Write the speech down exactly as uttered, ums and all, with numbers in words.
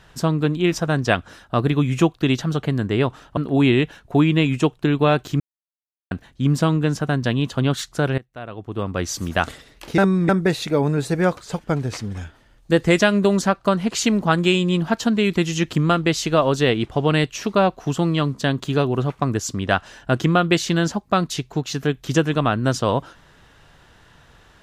성근 일 사단장 그리고 유족들이 참석했는데요. 오 일 고인의 유족들과 김 임성근 사단장이 저녁 식사를 했다라고 보도한 바 있습니다. 김한배 씨가 오늘 새벽 석방됐습니다. 네, 대장동 사건 핵심 관계인인 화천대유 대주주 김만배 씨가 어제 이 법원의 추가 구속영장 기각으로 석방됐습니다. 김만배 씨는 석방 직후 기자들, 기자들과 만나서